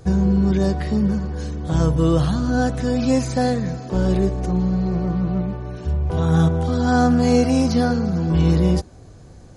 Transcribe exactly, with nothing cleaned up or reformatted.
तुम रखना अब हाथ ये सर पर तुम, पापा मेरी जान मेरे